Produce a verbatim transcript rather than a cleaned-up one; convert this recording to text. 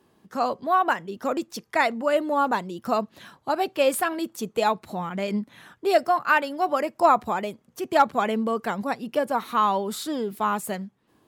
块满万二块，你一届买满万二块，我要加送你一条盘链。你会讲阿玲，我无咧挂盘链，这条盘链无共款，伊叫做好事发生。